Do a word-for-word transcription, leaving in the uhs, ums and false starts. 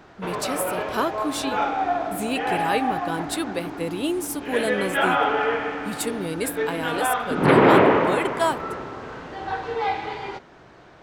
مےٚ چھےٚ سٮ۪ٹھاہ خوشی ز یہ کرایہ مکان چھ بہترین سکولن نزدیک۔ یہ چھ میٲنس عیالس خٲطرٕ اکھ بٔڑ کتھ۔